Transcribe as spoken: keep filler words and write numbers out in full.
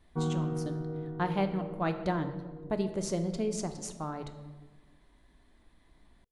Johnson. I had not quite done, but if the senator is satisfied.